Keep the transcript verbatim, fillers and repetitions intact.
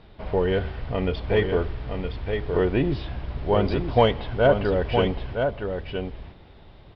for you on this paper. On this paper, where these ones that point that direction, that direction.